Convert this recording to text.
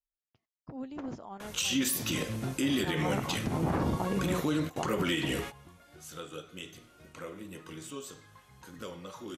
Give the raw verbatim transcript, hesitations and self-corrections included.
В чистке или ремонте. Переходим к управлению. Сразу отметим, управление пылесосом, когда он находится